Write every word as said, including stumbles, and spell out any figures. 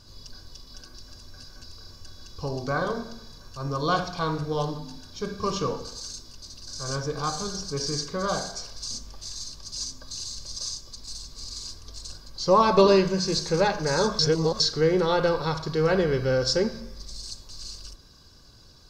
pull down, and the left hand one should push up. And as it happens, this is correct. So I believe this is correct now. It's on the screen, I don't have to do any reversing.